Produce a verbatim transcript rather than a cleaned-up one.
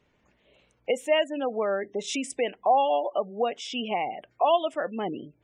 It says in the word that she spent all of what she had, all of her money,